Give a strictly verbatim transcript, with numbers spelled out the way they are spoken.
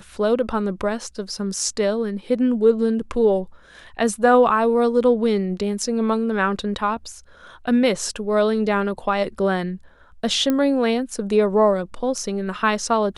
float upon the breast of some still and hidden woodland pool, as though I were a little wind dancing among the mountain tops, a mist whirling down a quiet glen, a shimmering lance of the aurora pulsing in the high solitude